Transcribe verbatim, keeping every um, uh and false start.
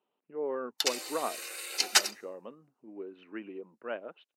"You're quite right," said Moncharmin, who was really impressed.